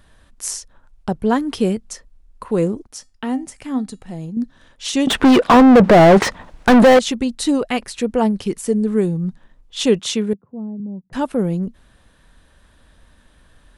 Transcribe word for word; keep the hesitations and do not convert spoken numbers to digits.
A blanket, quilt and counterpane should be on the bed, and there should be two extra blankets in the room should she require more covering.